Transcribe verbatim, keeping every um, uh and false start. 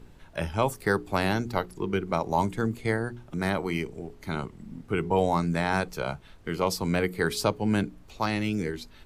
A healthcare plan, talked a little bit about long-term care. On that, we will kind of put a bow on that. Uh, there's also Medicare supplement planning. There's